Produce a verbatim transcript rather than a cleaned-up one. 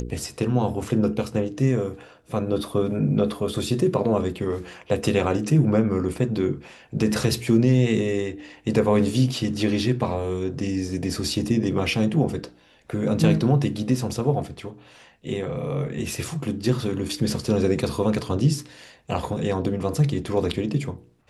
ben, c'est tellement un reflet de notre personnalité, euh, enfin de notre, notre société, pardon, avec euh, la télé-réalité ou même le fait de d'être espionné et, et d'avoir une vie qui est dirigée par euh, des, des sociétés, des machins et tout, en fait. Que Mm. indirectement, t'es guidé sans le savoir, en fait, tu vois. Et, euh, et c'est fou que de dire le film est sorti dans les années quatre-vingts quatre-vingt-dix, alors qu'en et en deux mille vingt-cinq, il est toujours d'actualité, tu vois.